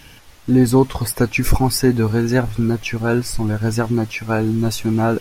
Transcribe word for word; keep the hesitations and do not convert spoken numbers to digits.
Les autres statuts français de réserve naturelle sont les réserves naturelles nationales